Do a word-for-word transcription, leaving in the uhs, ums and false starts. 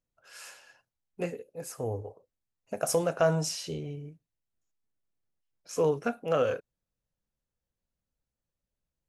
で、そう。なんかそんな感じ。そう、だから、